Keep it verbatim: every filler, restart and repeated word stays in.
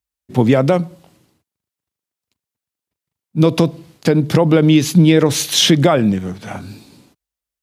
powiada, no to ten problem jest nierozstrzygalny, prawda?